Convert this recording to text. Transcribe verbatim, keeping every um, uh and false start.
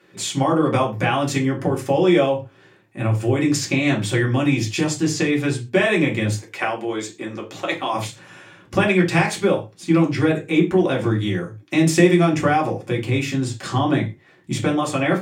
It's smarter about balancing your portfolio and avoiding scams so your money is just as safe as betting against the Cowboys in the playoffs. Planning your tax bill so you don't dread April every year. And saving on travel. Vacations coming. You spend less on airfare.